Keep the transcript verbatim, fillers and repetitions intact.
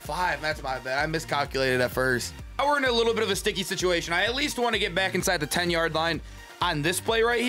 Five, that's my bad. I miscalculated at first. Now we're in a little bit of a sticky situation. I at least want to get back inside the ten yard line on this play right here.